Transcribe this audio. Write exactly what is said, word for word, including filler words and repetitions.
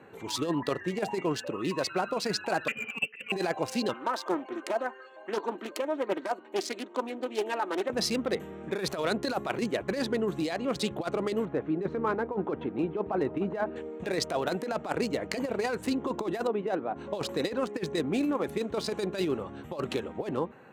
Fusión, tortillas deconstruidas, platos estrato... De la cocina más complicada, lo complicado de verdad es seguir comiendo bien a la manera de siempre. Restaurante La Parrilla, tres menús diarios y cuatro menús de fin de semana con cochinillo, paletilla. Restaurante La Parrilla, calle Real cinco, Collado Villalba. Hosteleros desde mil novecientos setenta y uno, porque lo bueno